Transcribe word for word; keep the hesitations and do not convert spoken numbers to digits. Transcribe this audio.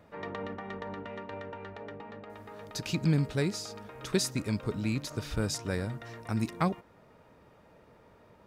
To keep them in place, twist the input lead to the first layer and the out